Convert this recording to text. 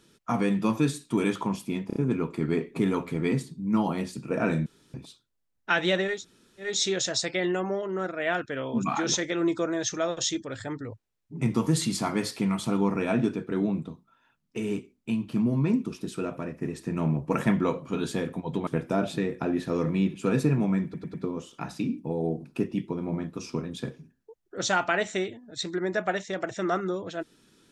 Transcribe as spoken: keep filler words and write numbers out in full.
A ver, entonces tú eres consciente de lo que ve, que lo que ves no es real, entonces. A día de hoy, de hoy sí, o sea, sé que el gnomo no es real, pero yo Vale. sé que el unicornio de su lado sí, por ejemplo. Entonces, si sabes que no es algo real, yo te pregunto, eh, ¿en qué momentos te suele aparecer este gnomo? Por ejemplo, suele ser como tú despertarse, al irse a dormir, ¿suele ser en momentos así? ¿O qué tipo de momentos suelen ser? O sea, aparece, simplemente aparece, aparece andando, o sea.